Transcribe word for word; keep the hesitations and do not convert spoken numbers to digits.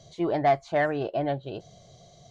you in that chariot energy.